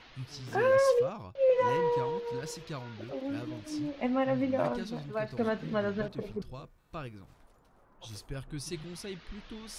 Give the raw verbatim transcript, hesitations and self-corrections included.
d'utiliser ah, la Sfar, la M quarante, la C quarante-deux, oh, la Avanti, la K soixante-quatorze et la Battlefield trois par exemple. J'espère que ces conseils plutôt